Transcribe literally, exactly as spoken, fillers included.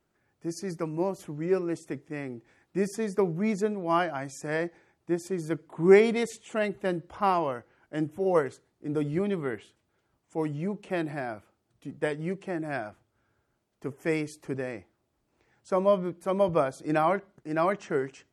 This is the most realistic thing. This is the reason why I say this is the greatest strength and power and force in the universe for you can have, to, that you can have to face today. Some of some of us in our in our church,